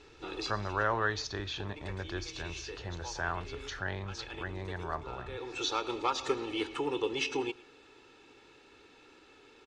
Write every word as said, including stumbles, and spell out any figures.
From the railway station in the distance came the sounds of trains ringing and rumbling.